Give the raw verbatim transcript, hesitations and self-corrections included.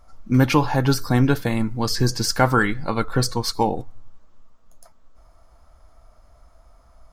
Mitchell Hedges' claim to fame was his discovery of a crystal skull.